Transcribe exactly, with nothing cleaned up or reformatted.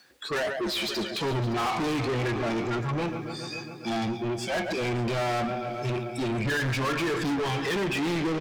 Correct. It's just a total monopoly granted by the government, um, in effect. And, uh, and, you know, here in Georgia, if you want energy, you go to